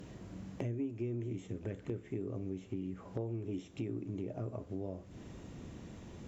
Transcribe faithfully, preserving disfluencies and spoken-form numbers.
Every game is a battlefield on which he honed his skills in the art of war.